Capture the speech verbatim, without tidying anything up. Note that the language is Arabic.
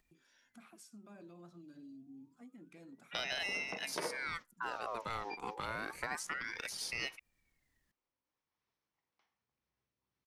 تحسّن بقى اللي هو مثلًا ال أيًا كان آه تحسّن يعني الأساسيات يبقى خلاص الأساسيات.